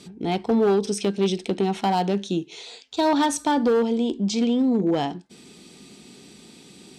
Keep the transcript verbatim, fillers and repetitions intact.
né, como outros que eu acredito que eu tenha falado aqui, que é o raspador de língua.